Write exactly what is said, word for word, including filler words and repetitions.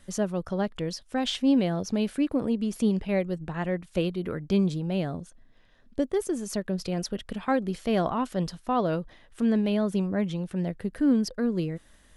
several collectors, fresh females may frequently be seen paired with battered, faded, or dingy males. But this is a circumstance which could hardly fail often to follow from the males emerging from their cocoons earlier.